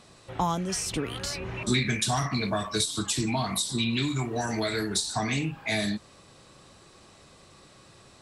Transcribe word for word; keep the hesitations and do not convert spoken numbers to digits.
on the street. We've been talking about this for two months. We knew the warm weather was coming, and